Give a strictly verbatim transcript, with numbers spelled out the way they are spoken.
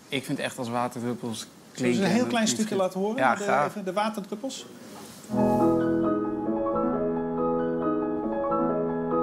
Ik vind echt als waterdruppels klinken... Zullen we een heel klein stukje laten horen? Ja, de, graag. Even de waterdruppels.